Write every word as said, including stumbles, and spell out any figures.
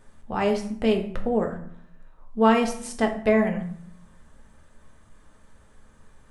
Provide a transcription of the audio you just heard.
Why is the babe poor? Why is the step barren?